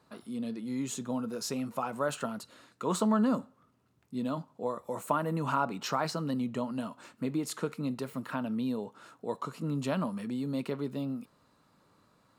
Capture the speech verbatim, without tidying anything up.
you know, that you're used to going to the same five restaurants. Go somewhere new, you know, or or find a new hobby. Try something you don't know. Maybe it's cooking a different kind of meal or cooking in general. Maybe you make everything